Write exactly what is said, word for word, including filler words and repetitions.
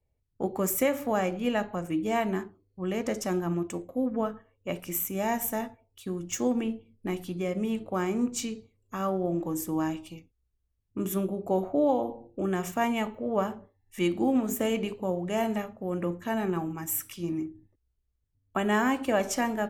Ukosefu wa ajira kwa vijana huleta changamoto kubwa ya kisiasa, kiuchumi na kijamii kwa nchi au uongozi wake. Mzunguko huo unafanya kuwa vigumu zaidi kwa Uganda kuondokana na umaskini. Wanawake wachanga